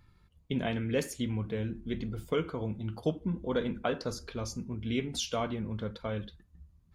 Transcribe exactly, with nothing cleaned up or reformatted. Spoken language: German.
In einem Leslie-Modell wird die Bevölkerung in Gruppen oder in Altersklassen und Lebensstadien unterteilt.